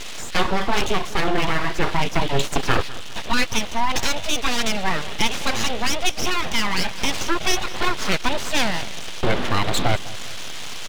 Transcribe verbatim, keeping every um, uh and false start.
Simplified accelerator to fighters to top. Working for an empty dining room. It's something Randy Joe, Eric. It's something will happen soon. Good promise, but